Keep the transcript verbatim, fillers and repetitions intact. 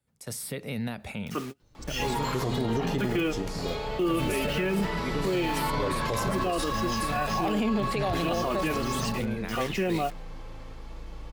to sit in that pain. 这个呃每天会遇到的事情还是比较少见的事情，常见吗？